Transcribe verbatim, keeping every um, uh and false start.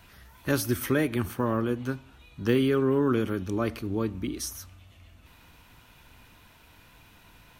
As the flag unfurled, they roared like wild beasts.